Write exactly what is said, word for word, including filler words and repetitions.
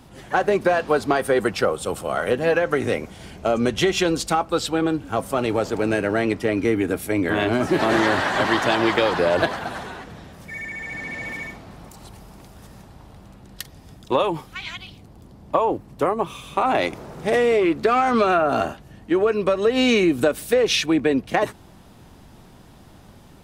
I think that was my favorite show so far. It had everything. Uh, magicians, topless women. How funny was it when that orangutan gave you the finger? Man, huh? It's funnier every time we go, Dad. Hello? Hi, honey. Oh, Dharma, hi. Hey, Dharma. You wouldn't believe the fish we've been catching.